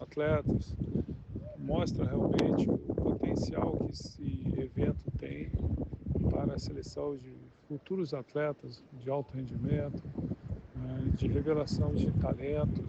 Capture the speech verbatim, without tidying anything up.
atletas, mostra realmente o potencial que esse evento tem para a seleção de futuros atletas de alto rendimento, né, de revelação de talento,